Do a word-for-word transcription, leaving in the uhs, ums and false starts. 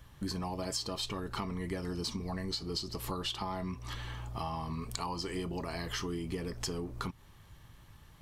and all that stuff started coming together this morning. So this is the first time um, I was able to actually get it to come